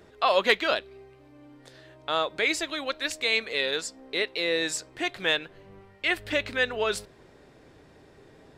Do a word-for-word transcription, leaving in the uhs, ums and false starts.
Oh, okay, good. Uh, basically what this game is, it is Pikmin if Pikmin was